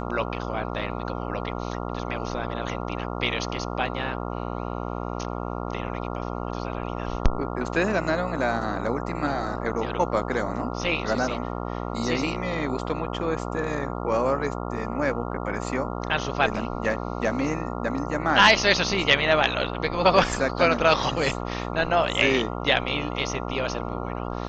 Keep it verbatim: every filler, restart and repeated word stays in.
bloque, juegan también muy como bloque. Entonces me gusta también Argentina, pero es que España mmm, tiene un equipazo, esa es la realidad. Ustedes ganaron la, la última Eurocopa, Euro... creo, ¿no? Sí, ganaron. Sí, sí. Y sí, ahí sí. me gustó mucho este jugador este nuevo que apareció. Ansu Fati. Ya, Yamil, Yamil Yamal. Ah, eso, eso sí, Yamil Yamal. Me equivoco con otro joven. No, no, sí. eh, Yamil, ese tío va a ser muy bueno.